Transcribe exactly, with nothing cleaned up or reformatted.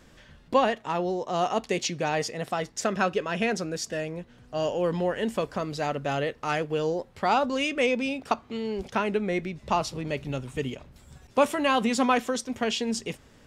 But I will uh, update you guys, and if I somehow get my hands on this thing, uh, or more info comes out about it, I will probably, maybe, kind of, maybe, possibly make another video. But for now, these are my first impressions. If